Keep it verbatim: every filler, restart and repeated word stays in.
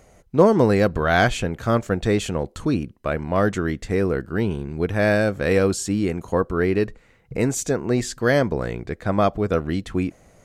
Normally, a brash and confrontational tweet by Marjorie Taylor Greene would have A O C Incorporated instantly scrambling to come up with a retweet